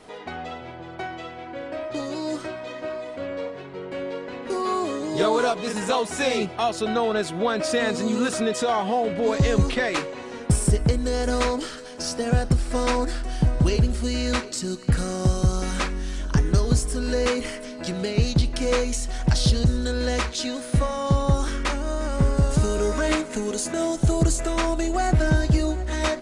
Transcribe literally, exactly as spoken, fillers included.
Yo, what up? This is O C, also known as One Chance, and you listening to our homeboy M K. Sitting at home, stare at the phone, waiting for you to call. I know it's too late, you made your case, I shouldn't have let you fall. Through the rain, through the snow, through the stormy weather, you had